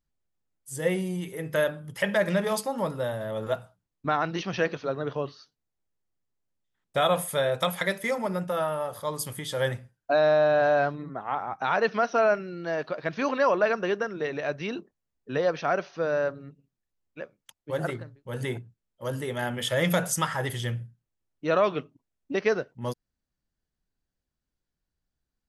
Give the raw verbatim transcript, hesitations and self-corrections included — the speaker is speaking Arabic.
زي انت بتحب اجنبي اصلا ولا ولا لا؟ ما عنديش مشاكل في الاجنبي خالص. تعرف تعرف حاجات فيهم ولا انت خالص مفيش اغاني؟ آم، ع- عارف مثلا ك- كان في اغنيه والله جامده جدا ل- لاديل، اللي هي مش عارف آم، لا مش عارف كان والدي بيقول ايه. والدي والدي ما مش هينفع تسمعها دي في الجيم. يا راجل، ليه كده؟